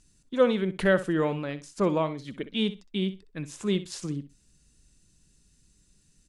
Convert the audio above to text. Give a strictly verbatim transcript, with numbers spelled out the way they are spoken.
You don't even care for your own legs, so long as you can eat, eat, and sleep, sleep.